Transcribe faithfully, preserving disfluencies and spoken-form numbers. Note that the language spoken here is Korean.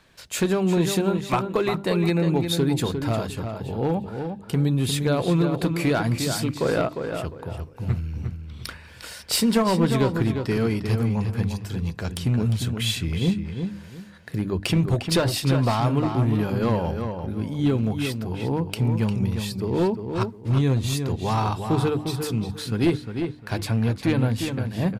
최정근 씨는 막걸리 땡기는 목소리 좋다 하셨고, 김민주 씨가 오늘부터 귀에 안 찢을 거야 하셨고, 음. 친정아버지가 그립대요. 이 대동강 편지 들으니까. 김은숙 씨, 그리고 김복자 씨는 마음을 울려요. 그리고 이영옥 씨도, 김경민 씨도, 박미연 씨도, 와, 호소력 짙은 목소리, 가창력 뛰어난 시간에